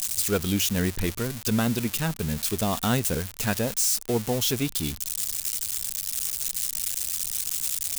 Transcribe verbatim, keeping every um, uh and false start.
This revolutionary paper demanded a cabinet without either cadets or Bolsheviki.